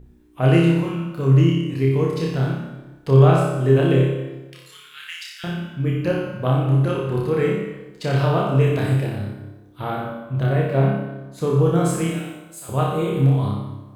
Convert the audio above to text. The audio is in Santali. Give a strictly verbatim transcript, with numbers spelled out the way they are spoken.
ᱟᱞᱮ ᱡᱚᱠᱷᱚᱱ ᱠᱟᱹᱣᱰᱤ ᱨᱮᱠᱚᱨᱰ ᱪᱮᱛᱟᱱ ᱛᱚᱞᱟᱥ ᱞᱮᱫᱟᱞᱮ ᱛᱚᱠᱷᱚᱱ ᱟᱞᱮ ᱪᱮᱛᱟᱱ ᱢᱤᱫᱴᱟᱝ ᱵᱟᱝ ᱵᱩᱴᱟᱹ ᱵᱚᱛᱚᱨᱮ ᱪᱟᱲᱦᱟᱣᱟᱫ ᱞᱮ ᱛᱟᱦᱮᱸ ᱠᱟᱱᱟ ᱟᱨ ᱫᱟᱨᱟᱭᱠᱟᱱ ᱥᱚᱨᱵᱚᱱᱟᱥ ᱨᱮᱭᱟᱜ ᱥᱟᱵᱟᱫ ᱮ ᱮᱢᱚᱜᱼᱟ ᱾